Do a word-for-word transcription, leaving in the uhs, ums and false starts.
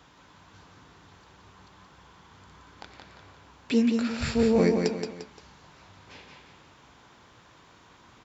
пинк флойд.